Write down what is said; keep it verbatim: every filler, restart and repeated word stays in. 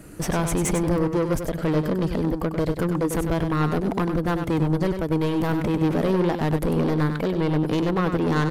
ராசியை சேர்ந்த உத்தியோகஸ்தர்களுக்கு நிகழ்ந்து கொண்டிருக்கும் டிசம்பர் மாதம் ஒன்பதாம் தேதி முதல் பதினைந்தாம் தேதி வரை உள்ள அடுத்த ஏழு நாட்கள் மேலும் என்ன மாதிரியான